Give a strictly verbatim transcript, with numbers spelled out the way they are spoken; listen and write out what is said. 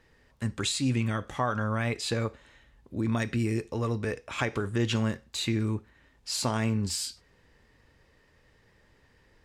and perceiving our partner, right? So we might be a little bit hyper vigilant to signs